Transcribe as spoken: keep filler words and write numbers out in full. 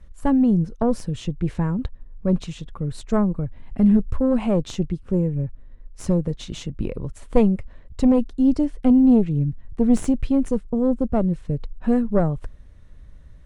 Some means also should be found when she should grow stronger and her poor head should be clearer, so that she should be able to think, to make Edith and Miriam the recipients of all the benefit her wealth